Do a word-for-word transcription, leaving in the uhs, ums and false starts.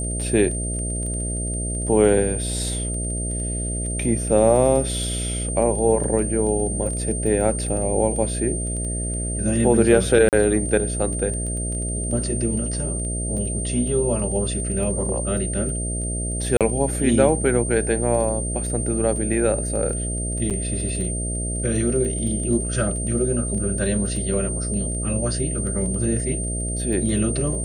Sí. Pues quizás algo rollo machete, hacha o algo así Yo también he podría pensado eso. ser interesante. Un machete, un hacha o un cuchillo o algo así afilado para Ajá. cortar y tal. Sí, algo afilado, Y pero que tenga bastante durabilidad, ¿sabes? sí, sí, sí, sí. Pero yo creo que, y, y, o sea, yo creo que nos complementaríamos si lleváramos uno, algo así, lo que acabamos de decir, y Sí, el otro,